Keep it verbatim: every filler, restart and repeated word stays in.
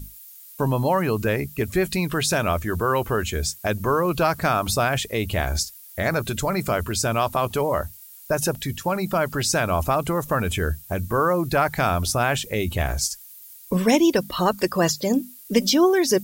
For Memorial Day, get fifteen percent off your Burrow purchase at burrow.com slash ACAST and up to twenty-five percent off outdoor. That's up to twenty-five percent off outdoor furniture at burrow.com slash ACAST. Ready to pop the question? The Jewelers at